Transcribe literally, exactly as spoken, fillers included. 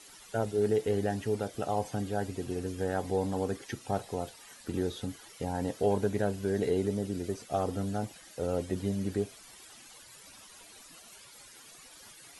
Daha böyle eğlence odaklı Alsancak'a gidebiliriz veya Bornova'da küçük park var biliyorsun. Yani orada biraz böyle eğlenebiliriz. Ardından e, dediğim gibi